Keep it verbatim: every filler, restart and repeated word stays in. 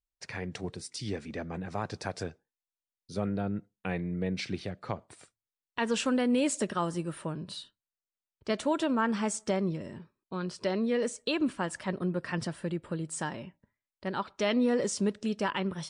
Kein totes Tier, wie der Mann erwartet hatte, sondern ein menschlicher Kopf. Also schon der nächste grausige Fund. Der tote Mann heißt Daniel. Und Daniel ist ebenfalls kein Unbekannter für die Polizei. Denn auch Daniel ist Mitglied der Einbrechergruppe.